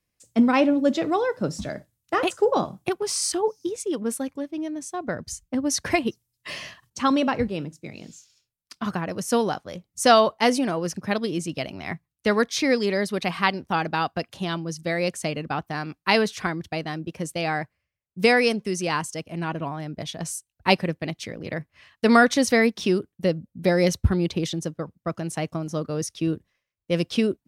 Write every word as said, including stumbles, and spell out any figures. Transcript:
and ride a legit roller coaster. That's it, cool. It was so easy. It was like living in the suburbs. It was great. Tell me about your game experience. Oh God, it was so lovely. So as you know, it was incredibly easy getting there. There were cheerleaders, which I hadn't thought about, but Cam was very excited about them. I was charmed by them because they are very enthusiastic and not at all ambitious. I could have been a cheerleader. The merch is very cute. The various permutations of Brooklyn Cyclones logo is cute. They have a cute